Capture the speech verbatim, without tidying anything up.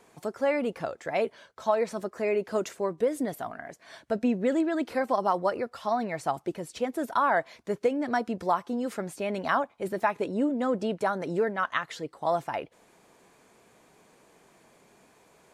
a clarity coach, right? Call yourself a clarity coach for business owners, but be really, really careful about what you're calling yourself, because chances are the thing that might be blocking you from standing out is the fact that you know deep down that you're not actually qualified.